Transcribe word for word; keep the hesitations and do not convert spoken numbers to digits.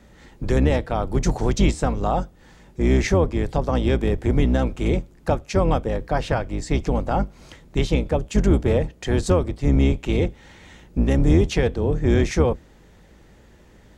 Doneka Gujukoji Samla, Yushogi, Topang Yobe, Piminamki, Kapchongabe, Kashaki, Sejonda, Dishin Kapchurube, Trezogi Timiki, Nemichedo, Yusho.